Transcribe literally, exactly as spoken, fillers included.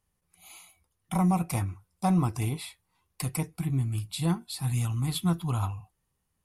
Remarquem, tanmateix, que aquest primer mitjà seria el més natural.